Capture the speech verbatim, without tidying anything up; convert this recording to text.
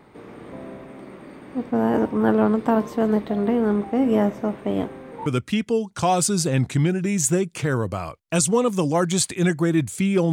For the people, causes, and communities they care about. As one of the largest integrated fee-only